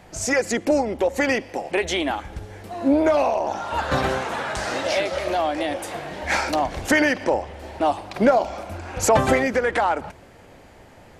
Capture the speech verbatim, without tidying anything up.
Qualsiasi punto, Filippo. Regina. No. Eh, no, niente. No. Filippo. No. No. Sono finite le carte.